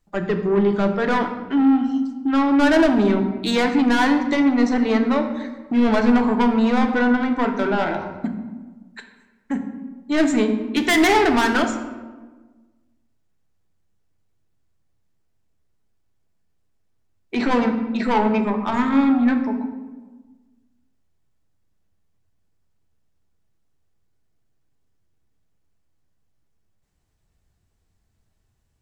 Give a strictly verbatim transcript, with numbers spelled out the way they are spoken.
parte pública, pero mm, no, no era lo mío. Y al final terminé saliendo, mi mamá se enojó conmigo, pero no me importó, la verdad. Y así. ¿Y tenés hermanos? Hijo, hijo único. Ah, mira un poco.